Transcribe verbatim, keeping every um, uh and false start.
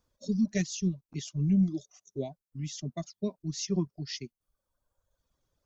Provocation et son humour froid lui sont parfois aussi reprochés.